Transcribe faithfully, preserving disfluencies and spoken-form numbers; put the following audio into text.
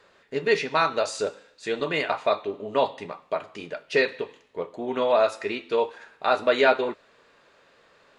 E invece Mandas, secondo me, ha fatto un'ottima partita. Certo, qualcuno ha scritto, ha sbagliato